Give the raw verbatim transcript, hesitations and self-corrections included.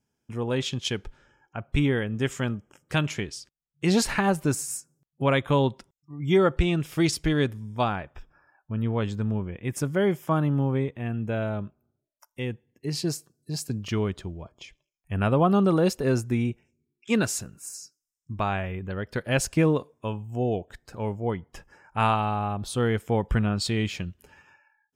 relationship appear in different countries. It just has this, what I called European free spirit vibe when you watch the movie. It's a very funny movie, and uh, it it's just just a joy to watch. Another one on the list is The Innocents by director Eskil Vogt or Voigt. Uh, I'm sorry for pronunciation.